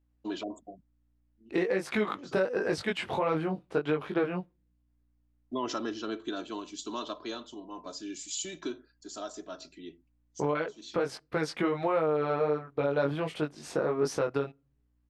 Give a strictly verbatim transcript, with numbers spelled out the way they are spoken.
mes jambes sont. Et est-ce que, t'as- est-ce que tu prends l'avion? T'as déjà pris l'avion? Non, jamais, j'ai jamais pris l'avion. Justement, j'appréhende ce moment parce que je suis sûr que ce sera assez particulier. Ça, j'en Ouais, suis sûr. parce, parce que moi, euh, bah, l'avion, je te dis, ça, ça donne.